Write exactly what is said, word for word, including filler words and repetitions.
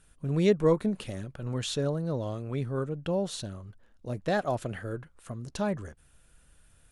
When we had broken camp and were sailing along, we heard a dull sound, like that often heard from the tide rip.